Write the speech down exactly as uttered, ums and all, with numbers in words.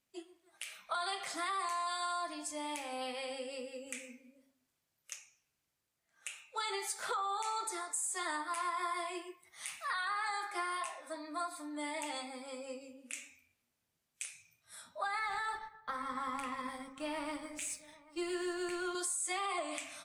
on a cloudy day, when it's cold outside, I've got the month of May. Well, I guess you say